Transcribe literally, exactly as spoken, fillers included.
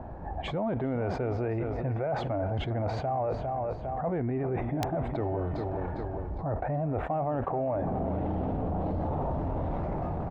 She's only doing this as an investment. I think she's going to sell it probably immediately afterwards. We're going to pay him the five hundred coin.